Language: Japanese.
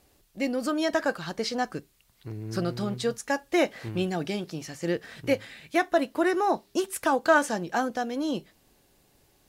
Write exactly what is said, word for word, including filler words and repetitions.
で望みは高く果てしなく、そのとんちを使ってみんなを元気にさせる、うん、でやっぱりこれもいつかお母さんに会うために